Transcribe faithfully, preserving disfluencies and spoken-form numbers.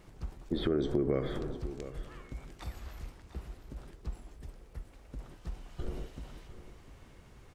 This one is blue buff. Blue buff.